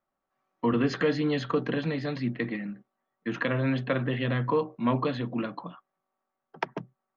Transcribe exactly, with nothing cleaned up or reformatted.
Ordezkaezinezko tresna izan zitekeen, euskararen estrategiarako mauka sekulakoa.